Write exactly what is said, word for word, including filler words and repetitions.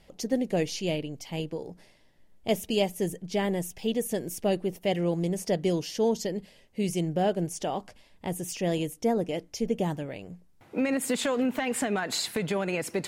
to the negotiating table. SBS's Janice Peterson spoke with Federal Minister Bill Shorten, who's in Bergenstock, as Australia's delegate to the gathering. Minister Shorten, thanks so much for joining us.